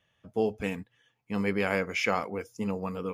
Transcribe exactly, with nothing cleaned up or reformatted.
bullpen, you know, maybe I have a shot with, you know, one of